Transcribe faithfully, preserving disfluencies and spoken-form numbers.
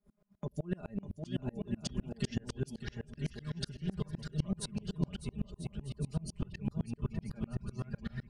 Obwohl er ein, obwohl er ein Geschäft ist, Geschäft ist, kommt Kredit und immer ziemlich gut, ziemlich gut, nicht umsonst wird im grünen Politiker nachgesagt,